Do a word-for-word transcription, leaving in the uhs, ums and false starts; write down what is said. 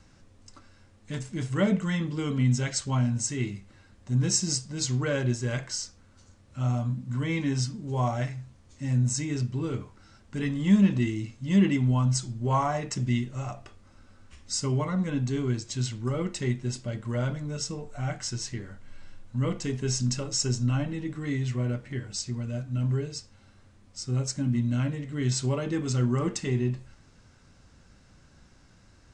If, if red, green, blue means X, Y, and Z, then this is this red is X, um, green is Y, and Z is blue. But in Unity, Unity wants Y to be up. So what I'm going to do is just rotate this by grabbing this little axis here. Rotate this until it says ninety degrees right up here. See where that number is? So that's going to be ninety degrees. So what I did was I rotated